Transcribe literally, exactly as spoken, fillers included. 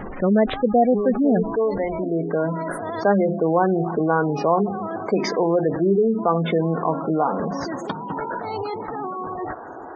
So much the better for him. A ventilator, such as the one Mister Lam is on, takes over the breathing function of the lungs.